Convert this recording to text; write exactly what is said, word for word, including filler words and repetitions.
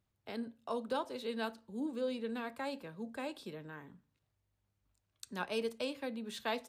En ook dat is inderdaad, hoe wil je ernaar kijken? Hoe kijk je ernaar? Nou, Edith Eger die beschrijft